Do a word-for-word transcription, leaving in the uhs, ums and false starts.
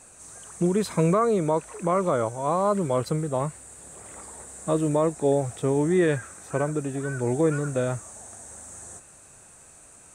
물이 상당히 막 맑아요. 아주 맑습니다. 아주 맑고 저 위에 사람들이 지금 놀고 있는데